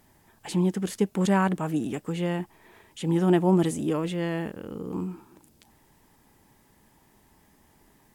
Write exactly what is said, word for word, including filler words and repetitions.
a že mě to prostě pořád baví, jakože, že mě to neomrzí, jo, že